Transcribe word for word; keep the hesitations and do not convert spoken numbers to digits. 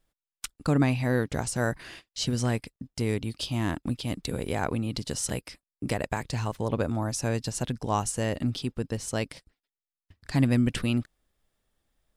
go to my hairdresser. She was like, dude, you can't, we can't do it yet. We need to just like get it back to health a little bit more. So I just had to gloss it and keep with this like kind of in between.